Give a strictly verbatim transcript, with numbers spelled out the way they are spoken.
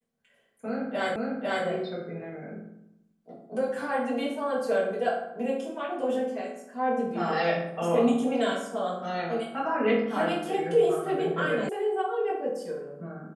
Sanırım Yani sanırım yani Cardi'yi çok dinlemiyorum. böyle Cardi B falan atıyorum. Bir de bir de kim vardı? Doja Cat, Cardi B, Ha evet işte o. Nicki Minaj falan. Aynen. Hani Ha ben rap tarzı hareketli seviyorum bu arada istediğim, rap aynen. evet. İstediğim zaman rap açıyorum. Ha.